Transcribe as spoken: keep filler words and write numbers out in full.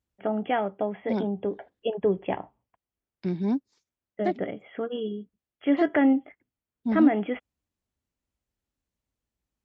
宗教都是印度、嗯、印度教。嗯哼，对对，所以就是跟他们就是